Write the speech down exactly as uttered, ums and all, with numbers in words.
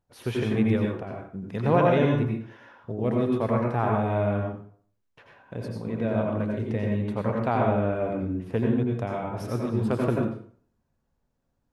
السوشيال ميديا وبتاع اللي هو الايام دي. وبرضه اتفرجت على، اسمه ايه ده، اقول لك ايه تاني، اتفرجت على الفيلم بتاع، بس قصدي المسلسل